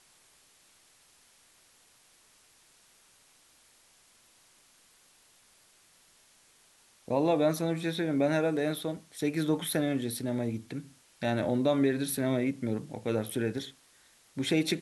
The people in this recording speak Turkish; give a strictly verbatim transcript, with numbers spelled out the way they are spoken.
Vallahi ben sana bir şey söyleyeyim. Ben herhalde en son sekiz dokuz sene önce sinemaya gittim. Yani ondan beridir sinemaya gitmiyorum. O kadar süredir. Bu şey